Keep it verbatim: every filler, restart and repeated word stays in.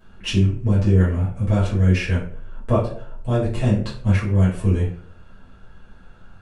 to my dear Emma about Horatio, but by the Kent I shall write fully.